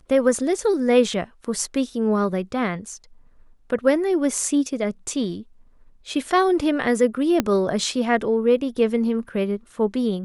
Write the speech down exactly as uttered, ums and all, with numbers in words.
There was little leisure for speaking while they danced, but when they were seated at tea, she found him as agreeable as she had already given him credit for being.